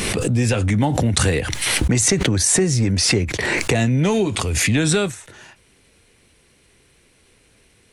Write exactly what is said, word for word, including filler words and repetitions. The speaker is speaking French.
des arguments contraires. Mais c'est au seizième siècle qu'un autre philosophe,